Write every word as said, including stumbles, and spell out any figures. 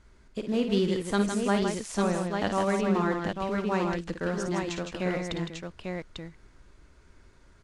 It may be that some slight soil had already marred the pure white of the girl's natural character.